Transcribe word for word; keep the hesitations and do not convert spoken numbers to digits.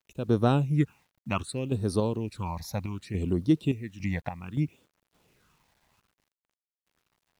کتاب وحی در سال هزار و چهارصد و چهل و یک هجری قمری